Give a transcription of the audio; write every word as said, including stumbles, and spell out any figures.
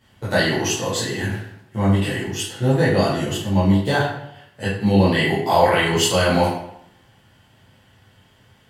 tätä juustoa siihen. Ja mä mikä juusto? Se on vegaanijuusto. Mä mikä? Et mulla on niinku aurajuustoa ja mä